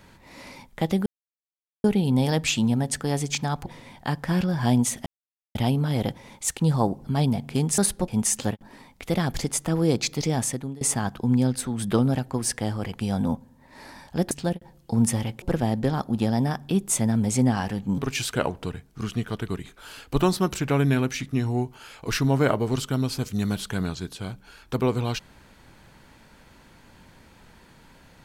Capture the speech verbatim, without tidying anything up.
Kategorii nejlepší německojazyčná a Karl-Heinz Reimayer s knihou Meine Künstler, která představuje sedmdesát čtyři umělců z dolnorakouského regionu. Letos Unsere prvé byla udělena i cena mezinárodní. Pro české autory v různých kategoriích. Potom jsme přidali nejlepší knihu o Šumavě a Bavorském lese v německém jazyce. Ta byla vyhlášena